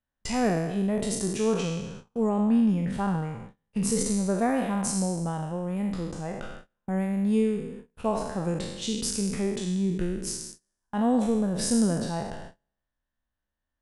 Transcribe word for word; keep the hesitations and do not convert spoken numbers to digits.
Terror, he noticed a Georgian or Armenian family, consisting of a very handsome old man of Oriental type, wearing a new, cloth-covered sheepskin coat and new boots, an old woman of similar type,